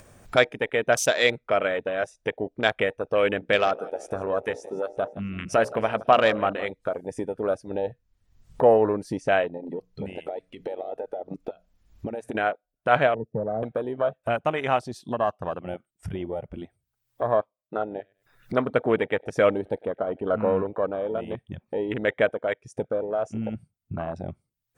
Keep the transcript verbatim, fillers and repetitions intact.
kaikki tekee tässä enkkareita ja sitten kun näkee, että toinen pelaa tätä, sitten haluaa testata, että mm. saisiko vähän paremman enkkarin, niin siitä tulee semmoinen koulun sisäinen juttu, niin. että kaikki pelaa tätä, mutta monesti nämä, tämähän on ollut peli vai? Tämä oli ihan siis ladattava tämmöinen freeware-peli. Oho, no niin. No mutta kuitenkin, että se on yhtäkkiä kaikilla mm. koulun koneilla, niin, niin ei ihmekään, että kaikki sitten pelaa sitä. Mm. Näin se on.